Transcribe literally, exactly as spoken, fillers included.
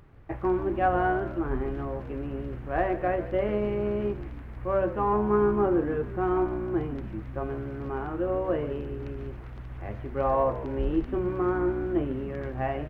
From the gallows line, oh, give me slack, I say, for I saw my mother to come, and she's coming miles away. Has she brought me some money, or has